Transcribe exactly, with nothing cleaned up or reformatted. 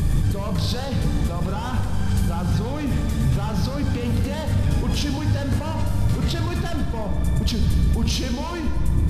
Dobrze, dobra. Gazuj, gazuj, pięknie. Utrzymuj tempo, utrzymuj tempo. Utrzymuj.